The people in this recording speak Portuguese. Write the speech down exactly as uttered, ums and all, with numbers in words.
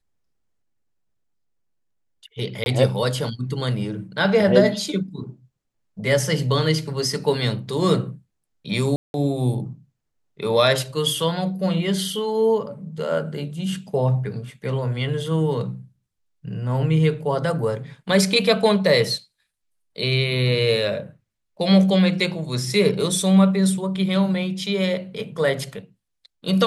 Red Re- Hot é muito maneiro. Na verdade, Red, tipo, dessas bandas que você comentou, eu, eu acho que eu só não conheço da, da- de Scorpions. Pelo menos eu não me recordo agora. Mas o que que acontece? É, como eu comentei com você, eu sou uma pessoa que realmente é eclética.